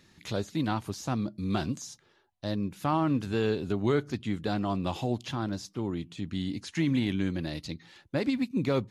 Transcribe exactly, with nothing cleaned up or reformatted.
closely now for some months and found the, the work that you've done on the whole China story to be extremely illuminating. Maybe we can go